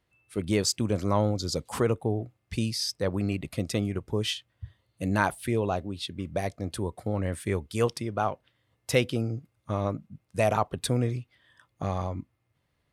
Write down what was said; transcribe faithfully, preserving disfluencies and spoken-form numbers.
forgive student loans is a critical piece that we need to continue to push and not feel like we should be backed into a corner and feel guilty about taking um, that opportunity. Um,